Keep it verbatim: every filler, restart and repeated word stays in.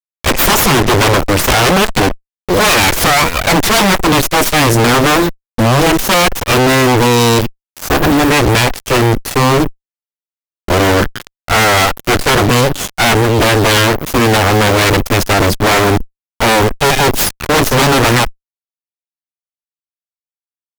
accessory developers. So I'm not gonna, yeah, so I'm trying to open accessories Nova, in fact, and then the seven hundred Max Gen two, whatever, uh, for Turtle Beach. I haven't done that, so I'm on my way to test that as well. Um, it's coincidental to have